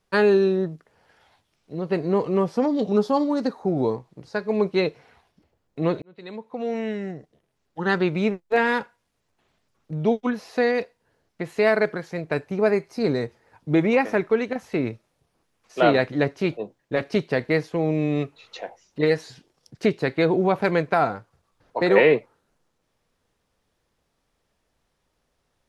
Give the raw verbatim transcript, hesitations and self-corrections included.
Al- no, te- no, no somos, no somos muy de jugo. O sea, como que no, no tenemos como un- una bebida dulce que sea representativa de Chile. Bebidas Ok, alcohólicas, sí. Sí, la, claro. la, chi- Sí, la chicha, que es un, chichas. que es chicha, que es uva fermentada. Ok, Pero